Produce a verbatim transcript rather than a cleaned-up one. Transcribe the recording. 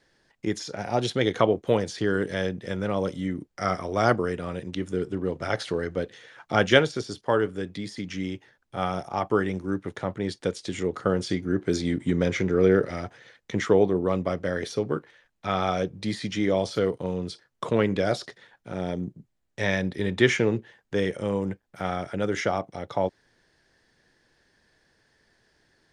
It's I I'll just make a couple points here, and and then I'll let you, uh, elaborate on it and give the the real backstory, but, uh, Genesis is part of the D C G, uh, operating group of companies. That's Digital Currency Group, as you you mentioned earlier, uh, controlled or run by Barry Silbert. Uh, D C G also owns CoinDesk, um, and in addition, they own, uh, another shop, uh, called